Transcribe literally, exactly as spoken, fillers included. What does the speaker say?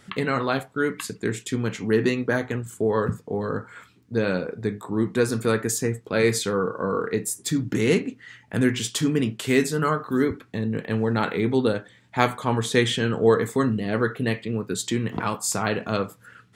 in our life groups, if there's too much ribbing back and forth, or the the group doesn't feel like a safe place, or or it's too big and there are just too many kids in our group, and and we're not able to have conversation, or if we're never connecting with a student outside of